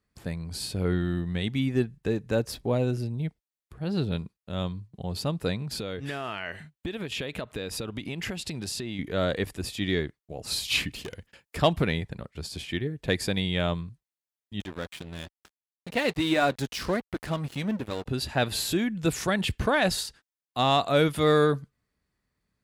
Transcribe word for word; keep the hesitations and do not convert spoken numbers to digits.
things. So maybe the, the, that's why there's a new president um, or something. So no, bit of a shake-up there. So it'll be interesting to see uh, if the studio, well, studio company, they're not just a studio, takes any um, new direction there. Okay, the uh, Detroit Become Human developers have sued the French press uh, over